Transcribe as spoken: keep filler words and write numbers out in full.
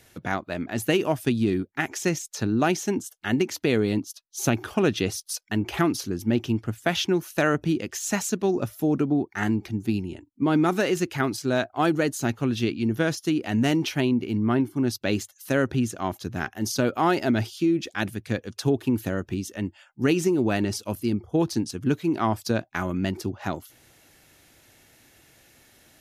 about them, as they offer you access to licensed and experienced psychologists and counsellors, making professional therapy accessible, affordable and convenient. My mother is a counsellor. I read psychology at university and then trained in mindfulness-based therapies after that. And so I am a huge advocate of talking therapies and raising awareness of the importance of looking after our mental health.